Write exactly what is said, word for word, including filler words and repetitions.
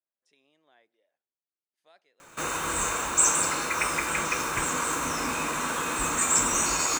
like, yeah, fuck it. Like